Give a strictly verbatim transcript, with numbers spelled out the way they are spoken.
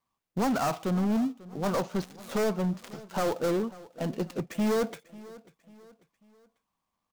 One afternoon, one of his servants fell ill, and it appeared